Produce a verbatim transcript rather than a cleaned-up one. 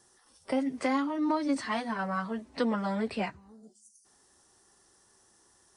跟咱会某些菜他嘛，会这么冷的天。